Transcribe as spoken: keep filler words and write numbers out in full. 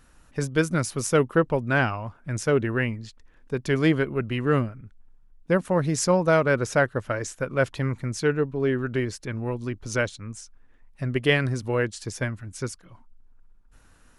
His business was so crippled now, and so deranged, that to leave it would be ruin. Therefore he sold out at a sacrifice that left him considerably reduced in worldly possessions, and began his voyage to San Francisco.